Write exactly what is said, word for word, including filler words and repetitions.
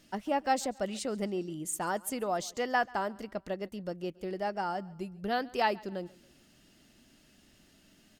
ಬಾಹ್ಯಾಕಾಶ ಪರಿಶೋಧನೆಲಿ ಸಾಧ್ಸಿರೋ ಅಷ್ಟೆಲ್ಲ ತಾಂತ್ರಿಕ ಪ್ರಗತಿ ಬಗ್ಗೆ ತಿಳ್ದಾಗ ದಿಗ್ಭ್ರಾಂತಿ ಆಯ್ತು ನಂಗೆ.